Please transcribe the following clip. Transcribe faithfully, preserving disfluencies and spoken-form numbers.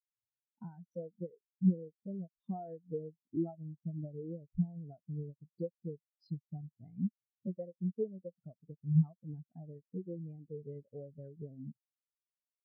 Uh, so the, the thing that's hard with loving somebody or caring about somebody that's addicted to something is that it's insanely difficult to get them help unless either it's legally mandated or they're willing